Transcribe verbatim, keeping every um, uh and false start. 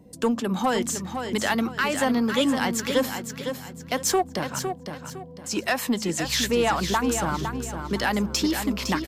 dunklem Holz, mit einem eisernen Ring als Griff. Er zog daran. Sie öffnete sich schwer und langsam, mit einem tiefen Knacken.